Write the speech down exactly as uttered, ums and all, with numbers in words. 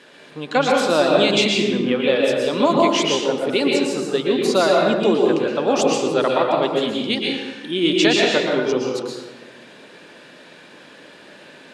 Мне кажется, неочевидным является для многих, что конференции создаются не только для того, чтобы зарабатывать деньги, и чаще, как ты уже